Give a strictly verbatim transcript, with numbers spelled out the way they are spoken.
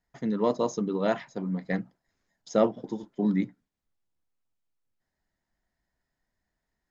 إن الوقت أصلا بيتغير حسب المكان بسبب خطوط الطول دي.